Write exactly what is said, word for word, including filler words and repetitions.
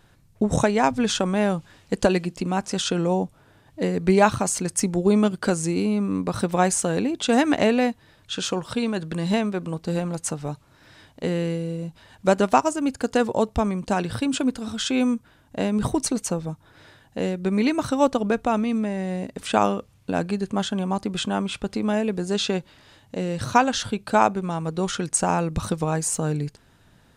הוא חייב לשמר את הלגיטימציה שלו אה, ביחס לציבורים מרכזיים בחברה הישראלית, שהם אלה ששולחים את בניהם ובנותיהם לצבא. אה, והדבר הזה מתכתב עוד פעם עם תהליכים שמתרחשים אה, מחוץ לצבא. אה, במילים אחרות, הרבה פעמים אה, אפשר להגיד את מה שאני אמרתי בשני המשפטים האלה, בזה שחלה שחיקה במעמדו של צה"ל בחברה הישראלית.